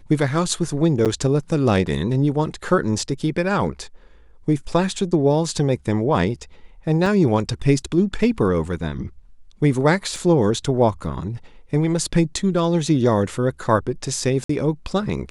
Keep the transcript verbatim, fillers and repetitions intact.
We've a house with windows to let the light in, and you want curtains to keep it out. We've plastered the walls to make them white, and now you want to paste blue paper over them. We've waxed floors to walk on, and we must pay two dollars a yard for a carpet to save the oak plank.